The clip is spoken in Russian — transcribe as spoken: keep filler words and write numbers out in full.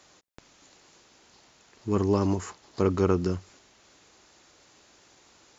варламов про города